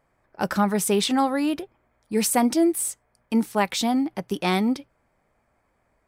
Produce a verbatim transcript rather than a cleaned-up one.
A conversational read? Your sentence, inflection at the end,